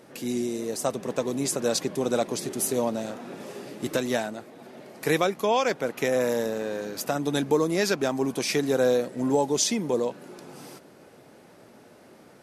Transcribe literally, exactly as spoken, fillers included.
chi è stato protagonista della scrittura della Costituzione italiana. Crevalcore perché, stando nel bolognese, abbiamo voluto scegliere un luogo simbolo